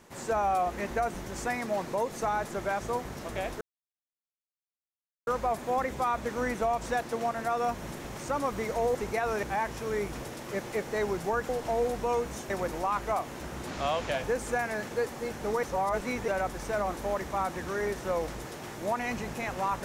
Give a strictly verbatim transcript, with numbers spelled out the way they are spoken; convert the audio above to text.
It's, uh, it does the same on both sides of the vessel. Okay. They're about forty-five degrees offset to one another. Some of the old together, actually, if, if they would work old boats, they would lock up. Oh, okay. This center, the, the, the way it's easy set up is set on forty-five degrees, so one engine can't lock up.